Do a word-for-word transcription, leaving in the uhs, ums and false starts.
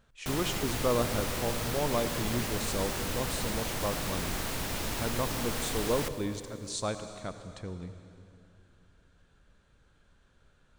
She wished Isabella had talked more like her usual self and not so much about money, had not looked so well pleased at the sight of Captain Tilney.